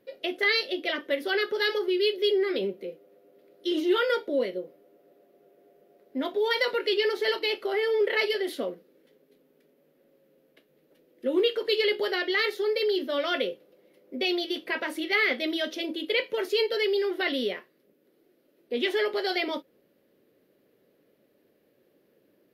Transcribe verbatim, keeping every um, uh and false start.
está en que las personas podamos vivir dignamente. Y yo no puedo. No puedo porque yo no sé lo que es coger un rayo de sol. Lo único que yo le puedo hablar son de mis dolores, de mi discapacidad, de mi ochenta y tres por ciento de minusvalía. Que yo solo puedo demostrar.